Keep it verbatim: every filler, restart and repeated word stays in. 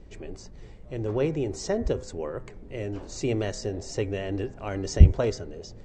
And the way the incentives work, and C M S and Cigna are in the same place on this,